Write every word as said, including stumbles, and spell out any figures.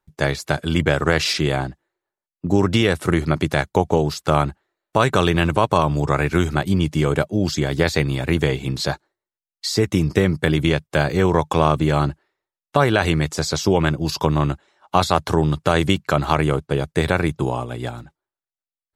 päivittäistä Liber-Reshiään. Gurdjieff-ryhmä pitää kokoustaan, paikallinen vapaamuurariryhmä initioida uusia jäseniä riveihinsä, Setin temppeli viettää euroklaaviaan, tai lähimetsässä Suomen uskonnon Asatrun tai Vikkan harjoittajat tehdä rituaalejaan.